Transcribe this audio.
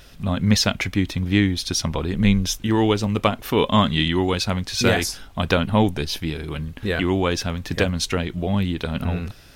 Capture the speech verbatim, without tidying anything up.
like misattributing views to somebody, it means you're always on the back foot, aren't you? You're always having to say, yes. I don't hold this view, and yeah. you're always having to yeah. demonstrate why you don't mm. hold